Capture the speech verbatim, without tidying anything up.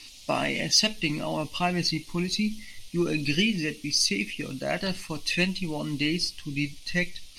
By accepting our privacy policy, you agree that we save your data for twenty-one days to detect